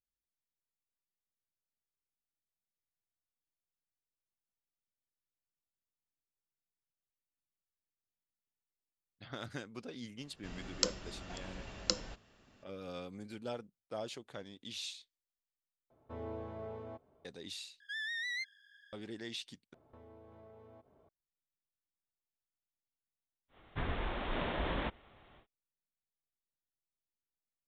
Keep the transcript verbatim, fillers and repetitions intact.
Bu da ilginç bir müdür yaklaşımı yani. Ee, müdürler daha çok hani iş ya da iş tabiriyle iş kitle.